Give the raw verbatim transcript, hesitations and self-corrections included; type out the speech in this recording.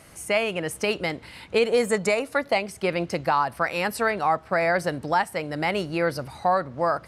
saying in a statement, "It is a day for thanksgiving to God for answering our prayers and blessing the many years of hard work